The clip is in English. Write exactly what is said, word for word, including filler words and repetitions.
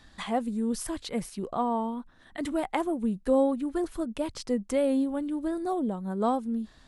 have you such as you are, and wherever we go you will forget the day when you will no longer love me.